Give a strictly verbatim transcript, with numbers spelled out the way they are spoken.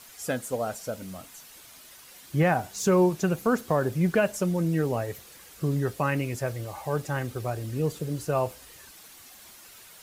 since the last seven months? Yeah. So to the first part, if you've got someone in your life who you're finding is having a hard time providing meals for themselves,